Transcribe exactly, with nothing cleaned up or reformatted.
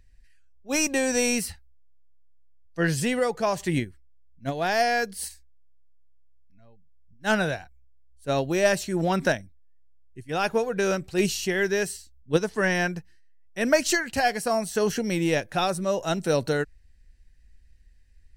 We do these for zero cost to you. No ads, no, none of that. So we ask you one thing. If you like what we're doing, please share this with a friend and make sure to tag us on social media at Cosmo Unfiltered.